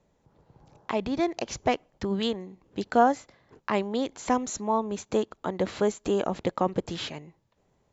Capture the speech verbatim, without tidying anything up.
I didn't expect to win because I made some small mistakes on the first day of the competition